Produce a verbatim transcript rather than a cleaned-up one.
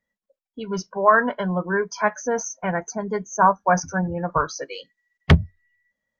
He was born in LaRue, Texas, and attended Southwestern University.